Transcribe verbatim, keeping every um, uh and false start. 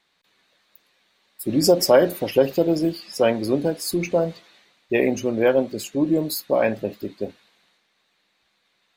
Zu dieser Zeit verschlechterte sich sein Gesundheitszustand, der ihn schon während des Studiums beeinträchtigte.